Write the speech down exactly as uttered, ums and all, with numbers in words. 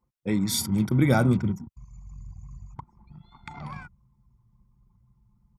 É isso. Muito obrigado, meu truta.